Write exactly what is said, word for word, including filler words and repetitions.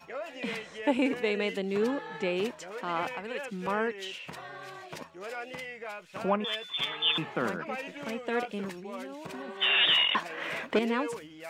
they, they made the new date. Uh, I believe it's March twenty-third. twenty-third in Rio. They announced